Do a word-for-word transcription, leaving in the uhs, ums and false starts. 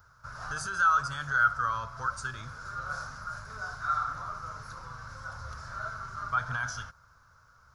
This is Alexandria, after all, Port City. If I can actually